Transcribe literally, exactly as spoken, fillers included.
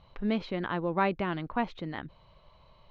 Permission, I will ride down and question them."